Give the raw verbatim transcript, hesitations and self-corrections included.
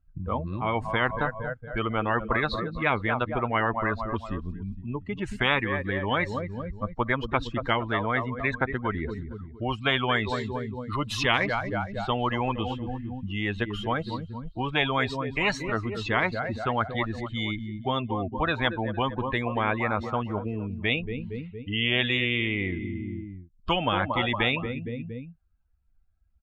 Então, a oferta pelo menor preço e a venda pelo maior preço possível. No que difere os leilões, nós podemos classificar os leilões em três categorias. Os leilões judiciais, que são oriundos de execuções. Os leilões extrajudiciais, que são aqueles que, quando, por exemplo, um banco tem uma alienação de algum bem e ele toma aquele bem